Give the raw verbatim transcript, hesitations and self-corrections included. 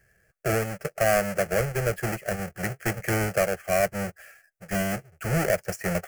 Und ähm, da wollen wir natürlich einen Blickwinkel darauf haben, wie du auf das Thema